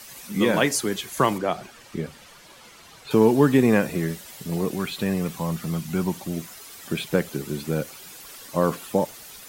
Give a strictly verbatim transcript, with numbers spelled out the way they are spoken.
the yeah. light switch from God. Yeah. So what we're getting at here, and what we're standing upon from a biblical perspective, is that our fa-